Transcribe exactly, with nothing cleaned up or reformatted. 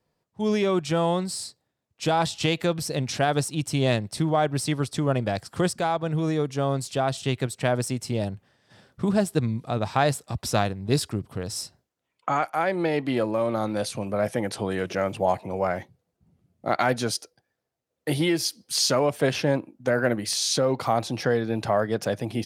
Julio Jones, Josh Jacobs, and Travis Etienne. Two wide receivers, two running backs. Chris Godwin, Julio Jones, Josh Jacobs, Travis Etienne. Who has the uh, the highest upside in this group, Chris? I, I may be alone on this one, but I think it's Julio Jones walking away. I, I just, he is so efficient. They're going to be so concentrated in targets. I think he